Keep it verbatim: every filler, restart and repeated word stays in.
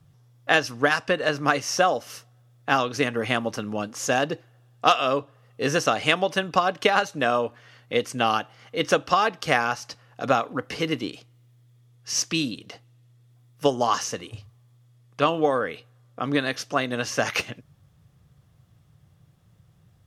As rapid as myself, Alexander Hamilton once said. Uh-oh, is this a Hamilton podcast? No, it's not. It's a podcast about rapidity, speed, velocity. Don't worry, I'm going to explain in a second.